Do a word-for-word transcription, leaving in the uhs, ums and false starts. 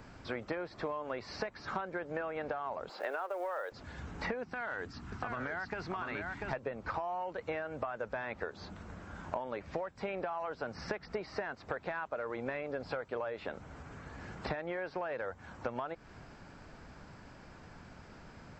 is reduced to only six hundred million dollars. In other words, two-thirds of America's money America's had been called in by the bankers. Only fourteen dollars and sixty cents per capita remained in circulation. Ten years later, the money...